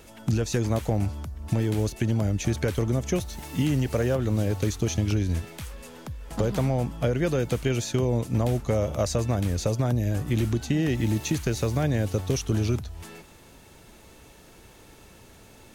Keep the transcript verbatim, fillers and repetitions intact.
для всех знаком, мы его воспринимаем через пять органов чувств, и непроявленное – это источник жизни. Поэтому аюрведа – это прежде всего наука о сознании. Сознание или бытие, или чистое сознание – это то, что лежит